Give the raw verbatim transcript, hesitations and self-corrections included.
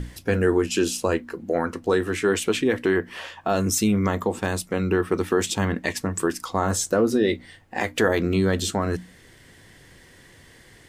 Fassbender was just like born to play for sure, especially after uh, seeing Michael Fassbender for the first time in X-Men First Class. That was a actor I knew I just wanted